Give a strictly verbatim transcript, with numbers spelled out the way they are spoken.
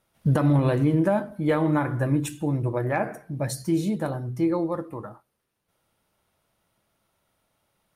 Damunt la llinda hi ha un arc de mig punt dovellat, vestigi de l'antiga obertura.